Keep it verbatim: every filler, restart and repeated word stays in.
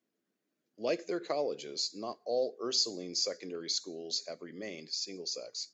Like their colleges, not all Ursuline secondary schools have remained single-sex.